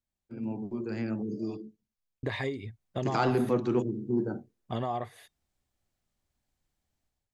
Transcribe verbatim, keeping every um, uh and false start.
اللي موجودة هنا برضو. ده حقيقي، انا تتعلم اعرف برضو لغة جديدة. انا اعرف